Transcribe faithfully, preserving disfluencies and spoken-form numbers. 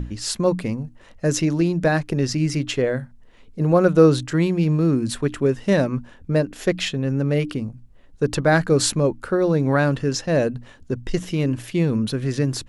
smoking, as he leaned back in his easy chair, in one of those dreamy moods which with him meant fiction in the making, the tobacco smoke curling round his head, the Pythian fumes of his inspiration.